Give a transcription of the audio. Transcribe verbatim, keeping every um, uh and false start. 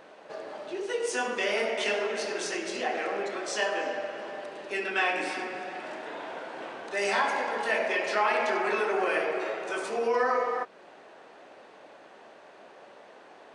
Do you think some bad killer is going to say, gee, I can only put seven in the magazine? They have to protect. They're trying to whittle it away. The four